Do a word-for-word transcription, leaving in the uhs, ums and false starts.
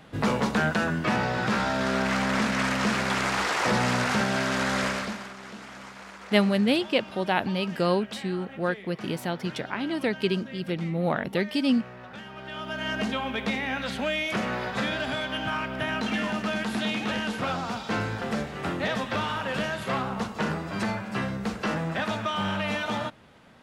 Then when they get pulled out and they go to work with the E S L teacher, I know they're getting even more. They're getting